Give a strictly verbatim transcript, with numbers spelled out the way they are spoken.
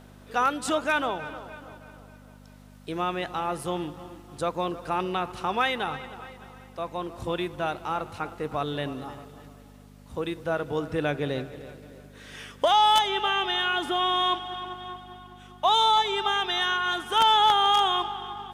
কাঁদছো কেন? ইমামে আজম যখন কান্না থামায় না তখন খরিদ্দার আর থাকতে পারলেন না। খরিদ্দার বলতে লাগলেন, ও ইমামে আজম, ও ইমামে আজম,